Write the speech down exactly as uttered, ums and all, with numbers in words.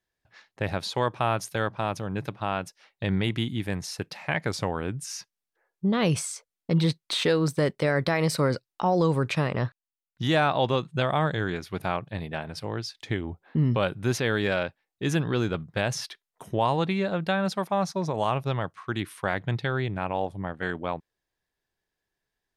They have sauropods, theropods, ornithopods, and maybe even psittacosaurids. Nice. And just shows that there are dinosaurs all over China. Yeah, although there are areas without any dinosaurs, too. Mm. But this area isn't really the best quality of dinosaur fossils. A lot of them are pretty fragmentary, and not all of them are very well.